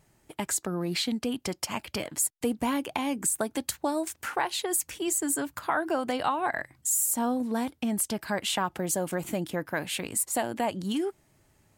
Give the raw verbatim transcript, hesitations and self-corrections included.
Expiration date detectives. They bag eggs like the twelve precious pieces of cargo they are. So let Instacart shoppers overthink your groceries so that you